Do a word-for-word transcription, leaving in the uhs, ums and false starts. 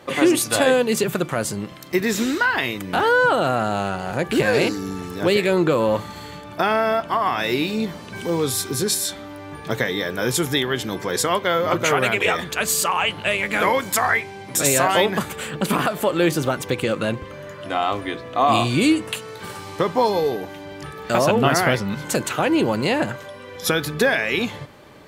Whose turn is it for the present? It is mine. Ah, okay. Mm, okay. Where you going to go? Uh, I... Where was... Is this... Okay, yeah, no, this was the original place, so I'll go... I'll I'm go trying to give you a, a sign. There you go. Oh, sorry. It's a sign. Oh, I thought Lewis was about to pick it up then. No, I'm good. Oh. Yeek. Purple. That's oh, a nice right. present. It's a tiny one, yeah. So today,